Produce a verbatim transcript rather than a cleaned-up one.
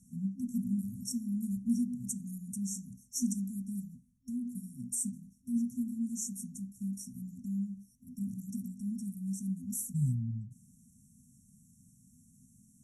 我们不可能马上让那些国家呢，就是世界各地都可以有去，但是看到那个事情就可以体会到当呃当来到当地的那些民俗。嗯